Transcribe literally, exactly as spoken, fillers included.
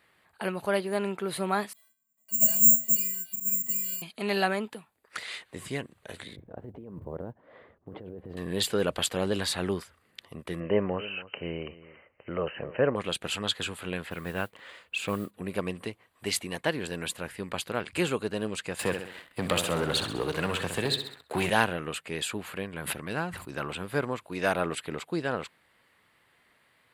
a lo mejor ayudan incluso más que quedándose simplemente en el lamento. Decían hace tiempo, ¿verdad? Muchas veces en esto de la pastoral de la salud entendemos que los enfermos, las personas que sufren la enfermedad, son únicamente destinatarios de nuestra acción pastoral. ¿Qué es lo que tenemos que hacer en Pastoral de la Salud? Lo que tenemos que hacer es cuidar a los que sufren la enfermedad, cuidar a los enfermos, cuidar a los que los cuidan, a los